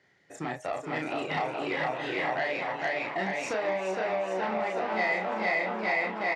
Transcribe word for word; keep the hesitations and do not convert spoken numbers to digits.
myself, maybe in a year, right, right, and so, so I'm like, okay, okay, okay, okay.